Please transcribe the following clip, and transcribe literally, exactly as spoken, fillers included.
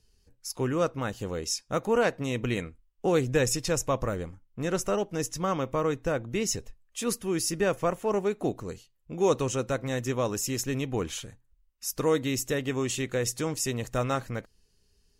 Скулю, отмахиваясь. Аккуратнее, блин. Ой, да, сейчас поправим. Нерасторопность мамы порой так бесит. Чувствую себя фарфоровой куклой. Год уже так не одевалась, если не больше. Строгий стягивающий костюм в синих тонах на